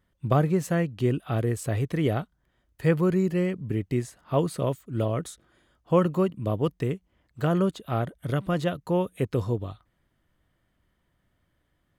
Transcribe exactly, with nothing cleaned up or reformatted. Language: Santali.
ᱵᱟᱨᱜᱮᱥᱟᱭ ᱜᱮᱞ ᱟᱨᱮ ᱥᱟᱹᱦᱤᱛ ᱨᱮᱭᱟᱜ ᱯᱷᱮᱵᱨᱩᱣᱟᱨᱤ ᱨᱮ ᱵᱨᱤᱴᱤᱥ ᱦᱟᱣᱩᱥ ᱚᱯᱷ ᱞᱚᱨᱰᱥ ᱦᱚᱲᱜᱚᱡ ᱵᱟᱵᱚᱫᱛᱮ ᱜᱟᱞᱚᱪ ᱟᱨ ᱨᱟᱯᱟᱪᱟᱜ ᱠᱚ ᱮᱛᱚᱦᱚᱵᱟ ᱾